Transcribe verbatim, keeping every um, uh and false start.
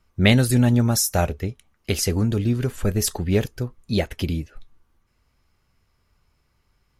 Menos de un año más tarde, el segundo libro fue descubierto y adquirido.